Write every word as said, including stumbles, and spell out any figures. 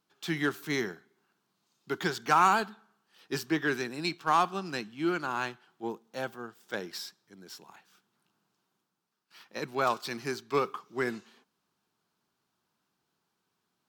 to your fear. Because God is bigger than any problem that you and I will ever face in this life. Ed Welch, in his book, When